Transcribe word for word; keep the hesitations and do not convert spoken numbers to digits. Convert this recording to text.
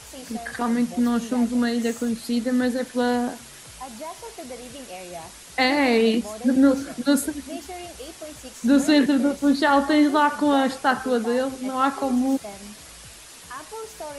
Porque realmente nós somos uma ilha conhecida, mas é pela... Adjacent to the living area. É isso. No, no, no centro do Funchal tens lá com a estátua dele, não há como...